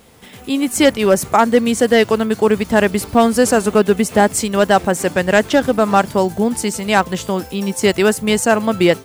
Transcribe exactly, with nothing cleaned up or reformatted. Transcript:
ინიციატივას პანდემიისა და ეკონომიკური ვითარების ფონზე საზოგადოების დაცინვა დაფასებენ, რაც შეეხება მმართველ გუნდს, ისინი აღნიშნულ ინიციატივას მიესალმებიან.